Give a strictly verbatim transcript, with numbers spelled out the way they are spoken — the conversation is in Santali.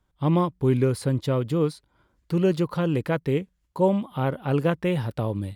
ᱟᱢᱟᱜ ᱯᱳᱭᱞᱳ ᱥᱟᱧᱪᱟᱣ ᱡᱚᱥ ᱛᱩᱞᱟᱹᱡᱚᱠᱷᱟ ᱞᱮᱠᱟᱛᱮ ᱠᱚᱢ ᱟᱨ ᱟᱞᱜᱟᱛᱮ ᱦᱟᱛᱟᱣ ᱢᱮ ᱾